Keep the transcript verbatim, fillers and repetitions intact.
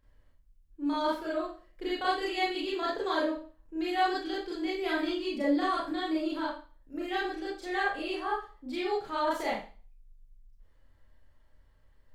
माफ करो, कृपा करियै मिगी मत मारो। मेरा मतलब तुं'दे ञ्याणे गी डल्ला आखना नेईं हा। मेरा मतलब छड़ा एह् हा जे ओह् खास ऐ।